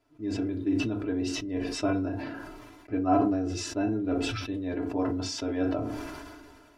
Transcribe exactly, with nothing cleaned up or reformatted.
незамедлительно провести неофициальное пленарное заседание для обсуждения реформы Совета.